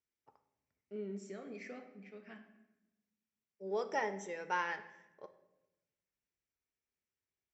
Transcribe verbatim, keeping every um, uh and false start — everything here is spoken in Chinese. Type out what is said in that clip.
嗯，行，你说，你说看。我感觉吧，